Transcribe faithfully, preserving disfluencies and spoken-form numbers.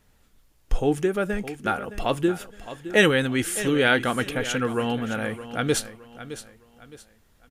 Plovdiv, I think. Plovdiv, I don't know, Plovdiv. Anyway, and then we flew. Yeah, I got my connection to Rome, and then I I missed I missed.